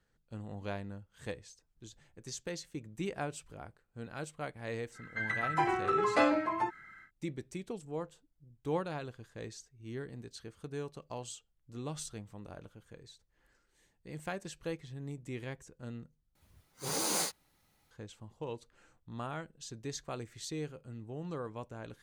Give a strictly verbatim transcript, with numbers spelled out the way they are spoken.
een onreine geest. Dus het is specifiek die uitspraak. Hun uitspraak, hij heeft een onreine geest, die betiteld wordt door de Heilige Geest hier in dit schriftgedeelte als de lastering van de Heilige Geest. In feite spreken ze niet direct een geest van God, maar ze disqualificeren een wonder wat de Heilige